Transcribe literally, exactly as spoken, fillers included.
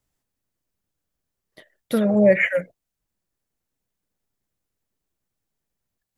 对，我也是。